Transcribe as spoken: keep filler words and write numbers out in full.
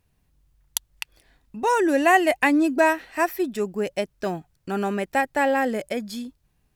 Bɔlu la le anyigba hafi dzogoe etɔ̃ nɔnɔmetata la le edzi.